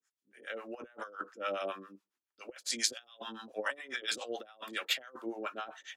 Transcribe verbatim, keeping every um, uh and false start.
whatever, um, the West Seas album or any of his old albums, you know, Caribou and whatnot,